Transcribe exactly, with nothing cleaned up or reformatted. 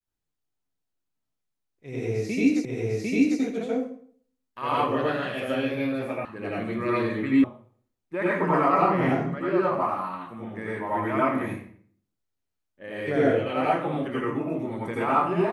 Eh, sí, eh, sí, sí, escucho yo. Ah, bueno, esa es de la película de Ghibli. Ya que como la verdad me, me ayuda para como que despabilarme. Eh, la verdad como que lo ocupo como terapia.